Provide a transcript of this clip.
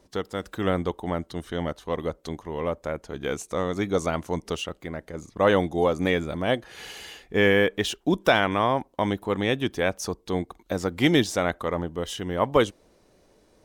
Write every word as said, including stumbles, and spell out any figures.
történet, külön dokumentumfilmet forgattunk róla, tehát hogy ez az igazán fontos, akinek ez rajongó, az nézze meg. És utána, amikor mi együtt játszottunk, ez a Gimis zenekar, amiből Simi, abba is